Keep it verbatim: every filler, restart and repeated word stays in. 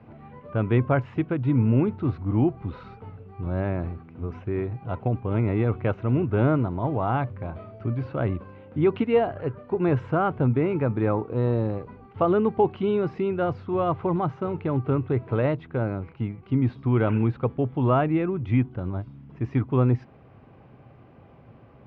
Também participa de muitos grupos, não é, que você acompanha aí, a Orquestra Mundana, Mauaca, tudo isso aí. E eu queria começar também, Gabriel, é, falando um pouquinho assim da sua formação, que é um tanto eclética, que, que mistura a música popular e erudita, não é? Você circula nesse